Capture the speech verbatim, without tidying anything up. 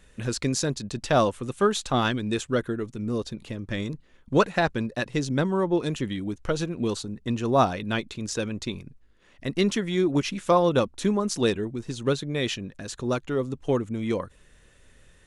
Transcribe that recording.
has consented to tell for the first time in this record of the militant campaign what happened at his memorable interview with President Wilson in July nineteen seventeen, an interview which he followed up two months later with his resignation as collector of the Port of New York.